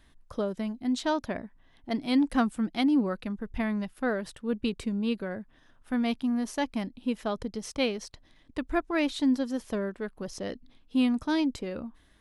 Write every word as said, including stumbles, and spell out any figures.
clothing, and shelter, and income from any work in preparing the first would be too meagre. For making the second he felt a distaste. The preparations of the third requisite he inclined to.